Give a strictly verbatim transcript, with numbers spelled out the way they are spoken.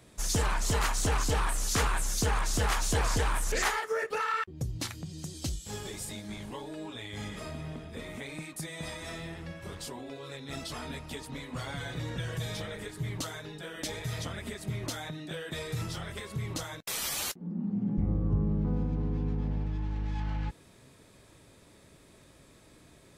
Shots, shots, shots, shots, shots, shots, shots, shots, shots. Everybody! They see me rolling, they hating, patrolling and trying to catch me riding dirty, trying to catch me riding dirty, trying to catch me riding dirty, trying to catch me riding.